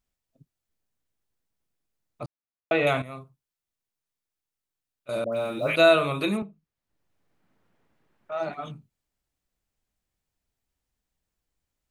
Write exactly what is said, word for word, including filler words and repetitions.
يعني اه آه، اللعيب ده رونالدينيو. اه يا عم.